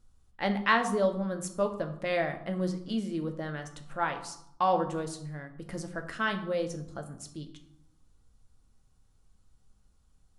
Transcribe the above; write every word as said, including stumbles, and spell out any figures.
And as the old woman spoke them fair, and was easy with them as to price, all rejoiced in her, because of her kind ways and pleasant speech.